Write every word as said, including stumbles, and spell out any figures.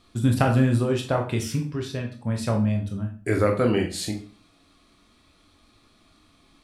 Nos Estados Unidos hoje está o quê? cinco por cento com esse aumento, né? Exatamente, sim.